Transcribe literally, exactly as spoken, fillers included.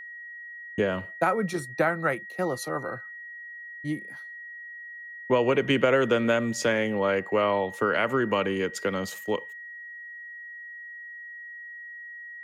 Yeah. That would just downright kill a server. You... Well, would it be better than them saying like, well, for everybody, it's going to flip